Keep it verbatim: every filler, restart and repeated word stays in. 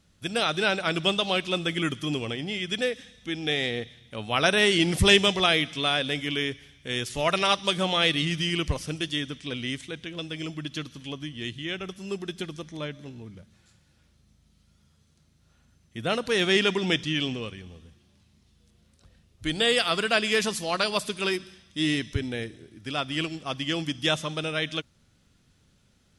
ഇതിന് അതിന് അനുബന്ധമായിട്ടുള്ള എന്തെങ്കിലും എടുത്തു എന്ന് വേണം. ഇനി ഇതിന് പിന്നെ വളരെ ഇൻഫ്ലേമബിൾ ആയിട്ടുള്ള അല്ലെങ്കിൽ സ്ഫോടനാത്മകമായ രീതിയിൽ പ്രസന്റ് ചെയ്തിട്ടുള്ള ലീഫ്ലെറ്റുകൾ എന്തെങ്കിലും പിടിച്ചെടുത്തിട്ടുള്ളത് യഹിയയുടെ അടുത്തുനിന്ന് പിടിച്ചെടുത്തിട്ടുള്ളതായിട്ടൊന്നുമില്ല. ഇതാണ് ഇപ്പോൾ അവൈലബിൾ മെറ്റീരിയൽ എന്ന് പറയുന്നത്. പിന്നെ അവരുടെ അലിഗേഷൻ സ്ഫോടക വസ്തുക്കൾ ഈ പിന്നെ ഇതിൽ അധികം അധികവും വിദ്യാസമ്പന്നരായിട്ടുള്ള